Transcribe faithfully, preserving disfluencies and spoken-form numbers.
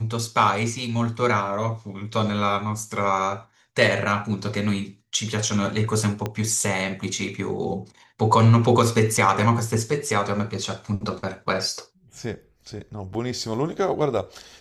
molto spicy, molto raro appunto nella nostra terra, appunto che noi ci piacciono le cose un po' più semplici, più poco, non poco speziate, ma questo è speziato e a me piace appunto per questo. Sì, sì, no, buonissimo. L'unica, guarda,